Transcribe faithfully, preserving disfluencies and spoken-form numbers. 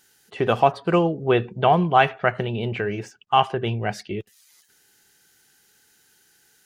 to the hospital with non-life-threatening injuries after being rescued.